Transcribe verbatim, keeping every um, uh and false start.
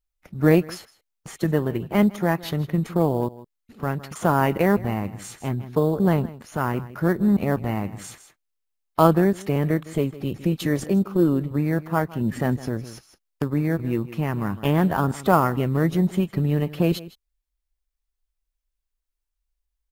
brakes, stability and traction control, front side airbags and full-length side curtain airbags. Other standard safety features include rear parking sensors, the rear view camera and OnStar emergency communication.